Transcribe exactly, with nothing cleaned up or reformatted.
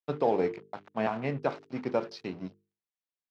Nadolig ac mae angen dathlu gyda'r teulu.